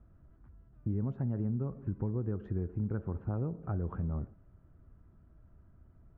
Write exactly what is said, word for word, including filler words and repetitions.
Iremos añadiendo el polvo de óxido de zinc reforzado al eugenol.